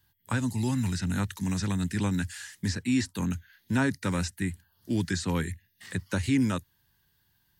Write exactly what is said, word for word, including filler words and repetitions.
aivan kuin luonnollisena jatkumona sellainen tilanne, missä Easton näyttävästi uutisoi, että hinnat